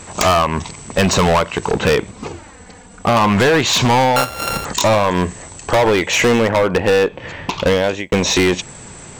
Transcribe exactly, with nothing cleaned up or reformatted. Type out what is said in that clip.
um, and some electrical tape. Um, very small, um, probably extremely hard to hit. I mean, as you can see, it's